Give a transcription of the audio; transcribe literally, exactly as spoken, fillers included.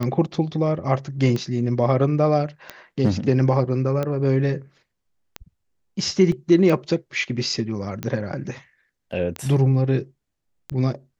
kurtuldular. Artık gençliğinin baharındalar. Hı hı. Gençliklerinin baharındalar ve böyle istediklerini yapacakmış gibi hissediyorlardır herhalde. Evet. Durumları buna